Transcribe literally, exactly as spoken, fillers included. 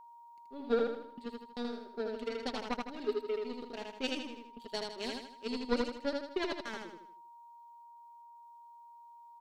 Uhum. Com direção a bagulhos previsto para seis e vinte da manhã, ele foi cancelado.